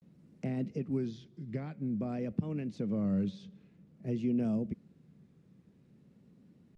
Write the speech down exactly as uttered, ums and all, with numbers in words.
And it was gotten by opponents of ours, as you know.